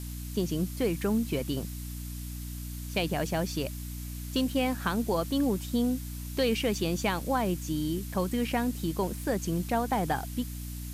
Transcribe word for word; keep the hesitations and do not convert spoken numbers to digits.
进行最终决定。下一条消息，今天韩国兵务厅对涉嫌向外籍投资商提供色情招待的